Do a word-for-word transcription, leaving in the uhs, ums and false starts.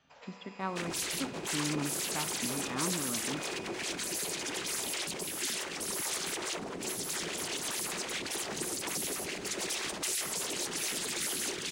Mister Galloway quickly removed fastening down her leggings.